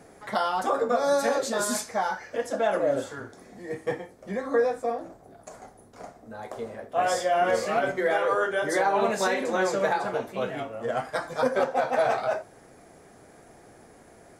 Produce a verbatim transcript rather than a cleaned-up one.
Cock. Talk about Texas. Cock. It's about a rooster. You never heard that song? No, I can't. I can't. Uh, yeah, I've, I've never out, heard that you're song. You're out on the plank alone with that one, buddy. Yeah.